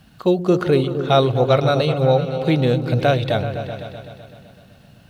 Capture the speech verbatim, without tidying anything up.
खौ गोख्रै हाल हगारनानै न'आव फैनो खोन्थाहैथां।